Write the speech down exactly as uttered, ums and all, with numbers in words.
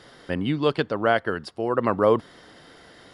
And you look at the records, Fordham, a road